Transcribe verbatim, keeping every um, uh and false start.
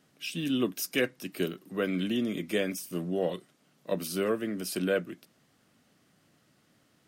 She looked skeptical when leaning against the wall, observing the celebrity.